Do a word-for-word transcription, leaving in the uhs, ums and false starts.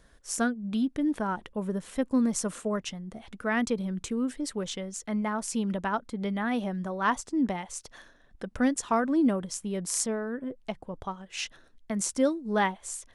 sunk deep in thought over the fickleness of fortune that had granted him two of his wishes and now seemed about to deny him the last and best, the prince hardly noticed the absurd equipage, and still less